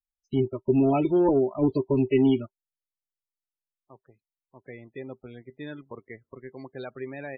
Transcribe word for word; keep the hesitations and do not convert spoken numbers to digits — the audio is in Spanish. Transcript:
siento, como algo autocontenido. Ok, ok, entiendo, pero el que tiene el porqué, porque como que la primera